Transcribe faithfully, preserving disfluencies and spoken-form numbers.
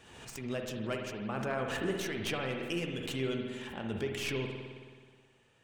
legend Rachel Maddow, literary giant Ian McEwan, and The Big Short